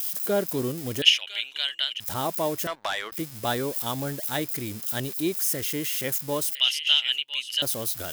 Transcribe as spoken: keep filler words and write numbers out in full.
उपकार करून म्हज्या शॉपिंग कार्टांत धा पाउचां Biotique bio almond eye cream आनी एक सैशे शेफबॉस पास्ता आनी पिझ्झा सॉस घाल.